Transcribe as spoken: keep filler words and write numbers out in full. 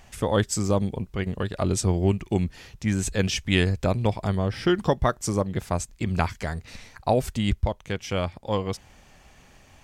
für euch zusammen und bringen euch alles rund um dieses Endspiel dann noch einmal schön kompakt zusammengefasst im Nachgang auf die Podcatcher eures